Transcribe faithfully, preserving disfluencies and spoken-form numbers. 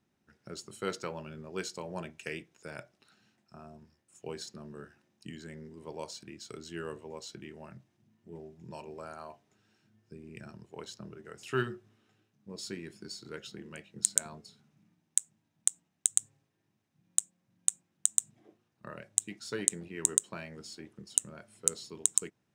as the first element in the list, I'll want to gate that um, voice number using the velocity. So zero velocity won't will not allow the um, voice number to go through. We'll see if this is actually making sounds. Alright, so you can hear we're playing the sequence from that first little click.